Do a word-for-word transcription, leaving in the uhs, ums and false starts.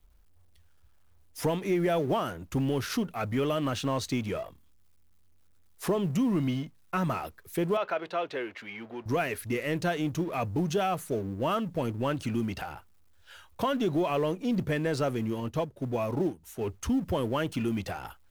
From Area one to Moshood Abiola National Stadium. From Durumi, Amak, Federal Capital Territory, you go drive, they enter into Abuja for one point one kilometer. Con they go along Independence Avenue on top Kubwa Road for two point one kilometer.